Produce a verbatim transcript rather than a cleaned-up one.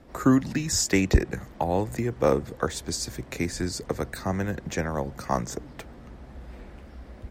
Crudely stated, all of the above are specific cases of a common general concept.